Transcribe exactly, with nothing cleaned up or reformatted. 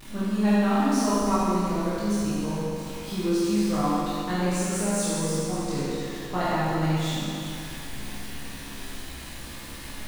When he had not himself properly governed his people, he was dethroned, and a successor was appointed by acclamation.